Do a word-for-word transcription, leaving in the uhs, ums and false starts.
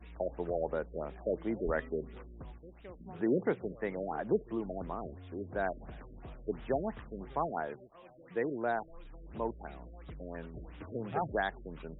off the wall that uh, Spike Lee directed. The interesting thing, and this blew my mind, is that the Jackson Five, they left Motown and came to Jackson's and